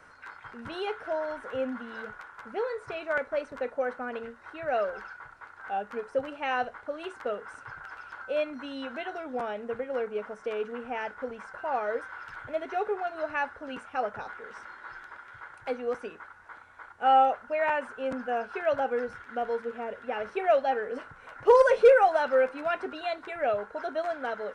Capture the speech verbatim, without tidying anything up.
vehicles in the villain stage are replaced with their corresponding hero uh, group. So we have police boats. In the Riddler one, the Riddler vehicle stage, we had police cars. And in the Joker one, we will have police helicopters, as you will see. Uh, whereas in the hero levers levels, we had, yeah, the hero levers. Pull the hero lever if you want to be on hero. Pull the villain level